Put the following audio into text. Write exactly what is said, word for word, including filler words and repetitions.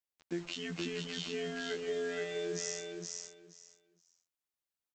The Q Q Q is